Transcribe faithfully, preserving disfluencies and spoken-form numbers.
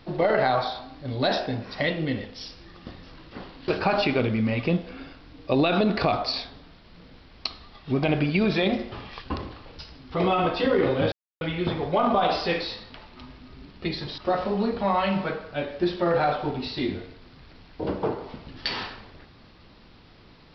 birdhouse in less than ten minutes. The cuts you're going to be making, eleven cuts. We're going to be using, from our material list, we're going to be using a one by six piece of preferably pine, but uh, this birdhouse will be cedar.